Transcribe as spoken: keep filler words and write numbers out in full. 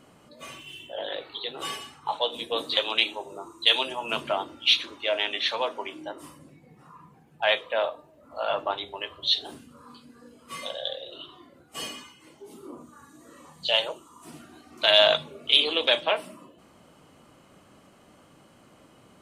কি যেন আপদ বিপদ যেমনই হোক না যেমনই হোক না প্রাণ ইষ্টভূতি আনে আনে সবার পরিত্রাণ। আর একটা বাণী মনে পড়ছে না, যাই হোক তা এই হলো ব্যাপার।